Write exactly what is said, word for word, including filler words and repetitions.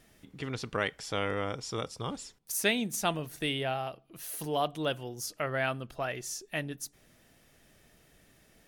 giving us a break, so uh, so that's nice. Seeing some of the uh, flood levels around the place, and it's